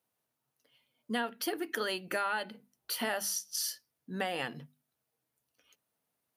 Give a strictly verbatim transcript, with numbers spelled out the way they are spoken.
Now, typically, God tests man.